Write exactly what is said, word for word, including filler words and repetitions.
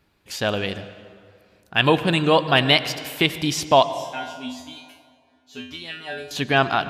Accelerator. I'm opening up my next fifty spots as we speak. So D M me on Instagram at